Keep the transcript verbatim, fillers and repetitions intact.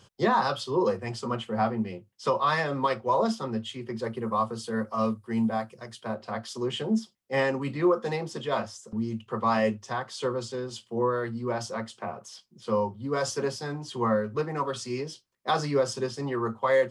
Yeah, absolutely. Thanks so much for having me. So I am Mike Wallace. I'm the Chief Executive Officer of Greenback Expat Tax Solutions. And we do what the name suggests. We provide tax services for U S expats. So U S citizens who are living overseas. As a U S citizen, you're required